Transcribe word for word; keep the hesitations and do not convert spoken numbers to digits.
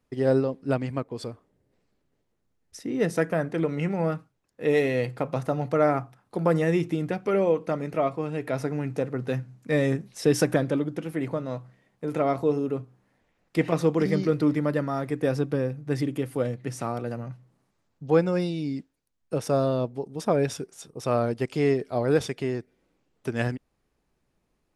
Sería lo- la misma cosa. Sí, exactamente lo mismo. ¿Eh? Eh, capaz estamos para compañías distintas, pero también trabajo desde casa como intérprete. Eh, sé exactamente a lo que te referís cuando el trabajo es duro. ¿Qué pasó, por ejemplo, Y en tu última llamada que te hace pe- decir que fue pesada la llamada? bueno, y, o sea, vo- vos, sabés, s- o sea, ya que ahora ya sé que tenés